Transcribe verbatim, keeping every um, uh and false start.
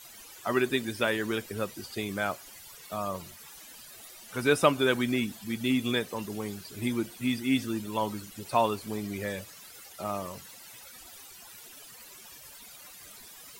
I really think that Zaire really can help this team out. Um, because there's something that we need. We need length on the wings, and he would he's easily the longest, the tallest wing we have. Um,